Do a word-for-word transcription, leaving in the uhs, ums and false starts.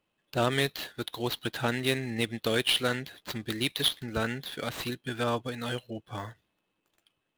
Damit wird Großbritannien neben Deutschland zum beliebtesten Land für Asylbewerber in Europa.